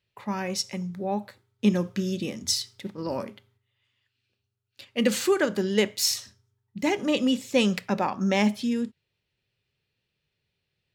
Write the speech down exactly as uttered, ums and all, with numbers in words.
Christ and walk in obedience to the Lord. And the fruit of the lips, that made me think about Matthew